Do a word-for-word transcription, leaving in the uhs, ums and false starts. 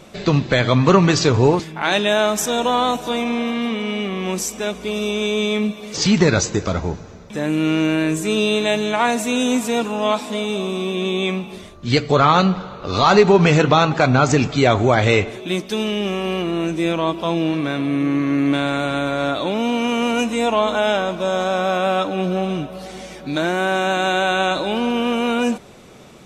तुम पैगंबरों में से हो, अला सिरातिम मुस्तकीम, सीधे रास्ते पर हो। तंजीलल अजीजिर रहीम, ये कुरान गालिब व मेहरबान का नाजिल किया हुआ है। लितुंदिर कौमन मा उन्दिर आबाउहुम मा